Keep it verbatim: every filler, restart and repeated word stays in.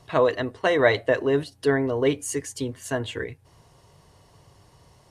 poet and playwright that lived during the late sixteenth century.